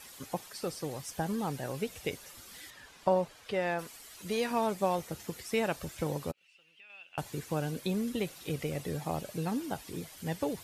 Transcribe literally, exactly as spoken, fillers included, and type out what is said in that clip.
också så spännande och viktigt. Och eh, vi har valt att fokusera på frågor som gör att vi får en inblick i det du har landat i med boken.